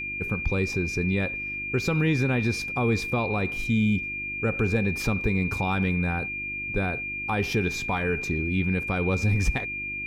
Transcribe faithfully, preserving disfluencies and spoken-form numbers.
different places. And yet, for some reason, I just always felt like he represented something in climbing that that I should aspire to, even if I wasn't exactly